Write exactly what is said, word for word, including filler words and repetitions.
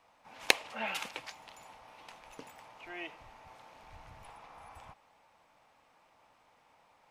Tree.